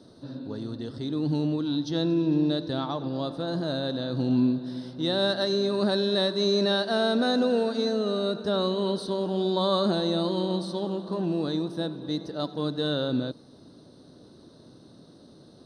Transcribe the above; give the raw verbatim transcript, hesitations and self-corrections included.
ويدخلهم الجنة عرفها لهم. يا أيها الذين آمنوا إن تنصروا الله ينصركم ويثبت أقدامكم.